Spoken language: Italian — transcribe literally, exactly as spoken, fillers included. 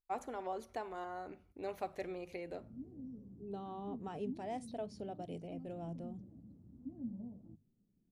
provato una volta, ma non fa per me, credo. No, ma in palestra o sulla parete hai provato?